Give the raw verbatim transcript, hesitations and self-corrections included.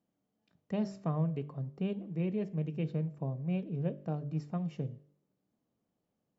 Tests found they contained various medication for male erectile dysfunction.